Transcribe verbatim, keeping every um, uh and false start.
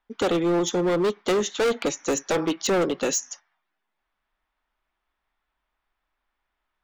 intervjuus oma mitte just väikestest ambitsioonidest.